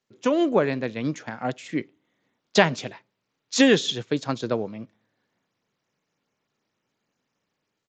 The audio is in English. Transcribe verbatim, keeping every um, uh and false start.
中国人的人权而去站起来，这是非常值得我们